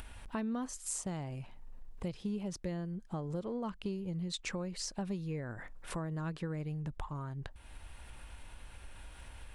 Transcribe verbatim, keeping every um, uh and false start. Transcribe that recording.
I must say that he has been a little lucky in his choice of a year for inaugurating the pond.